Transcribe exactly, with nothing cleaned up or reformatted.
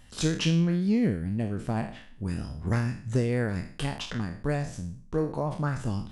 searching my ear and never find. Well, right there I catched my breath and broke off my thought.